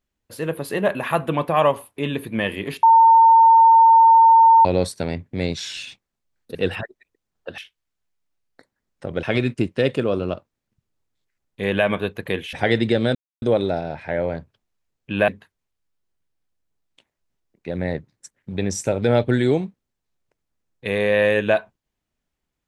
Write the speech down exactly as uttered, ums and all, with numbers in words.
اسئله في اسئله لحد ما تعرف ايه اللي في دماغي. قشطه. خلاص تمام ماشي. الحاجة الح- طب الحاجة دي بتتاكل ولا لا؟ إيه لا، ما بتتاكلش. الحاجة دي جماد ولا حيوان؟ لا. جماد. بنستخدمها كل يوم؟ إيه لا.